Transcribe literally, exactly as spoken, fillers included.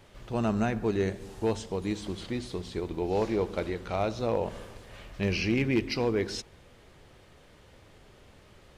To nam najbolje Gospod Isus Hristos je odgovorio kad je kazao: ne živi čovjek